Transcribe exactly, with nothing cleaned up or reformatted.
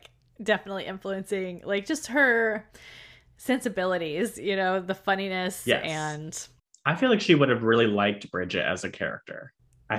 definitely influencing, like, just her sensibilities, you know, the funniness. Yes. And I feel like she would have really liked Bridget as a character. I